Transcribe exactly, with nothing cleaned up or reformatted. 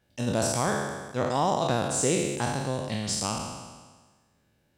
And the best part, they're all about safe, ethical, and responsible.